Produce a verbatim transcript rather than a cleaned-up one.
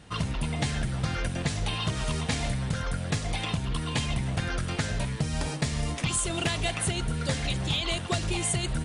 Sei un ragazzetto che tiene qualche insetto